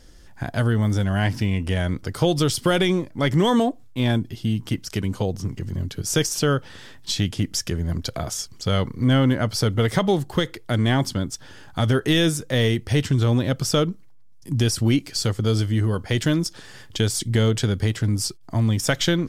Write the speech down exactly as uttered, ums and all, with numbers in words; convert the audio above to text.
Everyone's interacting again. The colds are spreading like normal, and he keeps getting colds and giving them to his sister. She keeps giving them to us. So no new episode, but a couple of quick announcements. Uh, there is a patrons only episode this week. So for those of you who are patrons, just go to the patrons only section